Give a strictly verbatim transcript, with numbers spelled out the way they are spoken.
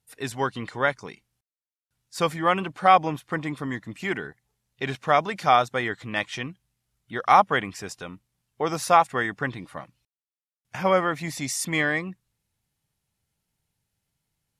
is working correctly. So if you run into problems printing from your computer, it is probably caused by your connection, your operating system, or the software you're printing from. However, if you see smearing,